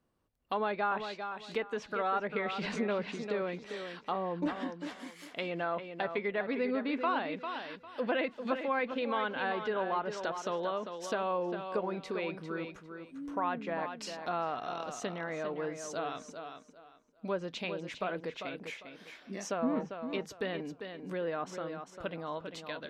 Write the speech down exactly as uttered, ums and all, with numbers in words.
Oh my gosh, oh my gosh. Get this girl out of here, she doesn't know what she's doing. Um, um, and you know, I figured everything would be fine. But I, before I came on, I did a lot of stuff solo, so going to a group project uh, scenario was um, was a change, but a good change. So it's been really awesome putting all of it together.